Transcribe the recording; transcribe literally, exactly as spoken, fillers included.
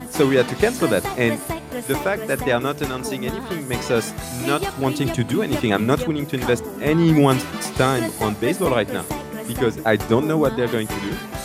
So we had to cancel that. And the fact that they are not announcing anything makes us not wanting to do anything. I'm not willing to invest anyone's time on baseball right now because I don't know what they're going to do.